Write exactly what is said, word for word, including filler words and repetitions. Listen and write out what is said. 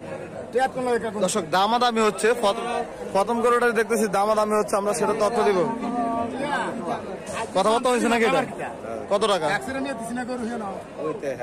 দর্শক দামাদামি হচ্ছে, প্রথম গরুটা দেখতেছি দামাদামি হচ্ছে, আমরা সেটা তথ্য দিব। কথাবার্তা হয়েছে নাকি? কত টাকা?